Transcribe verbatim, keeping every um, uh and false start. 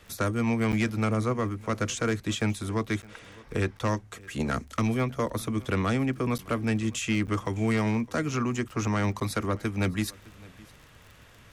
ustawy mówią jednorazowa wypłata czterech tysięcy złotych to kpina. A mówią to osoby, które mają niepełnosprawne dzieci, wychowują, także ludzie, którzy mają konserwatywne, bliskie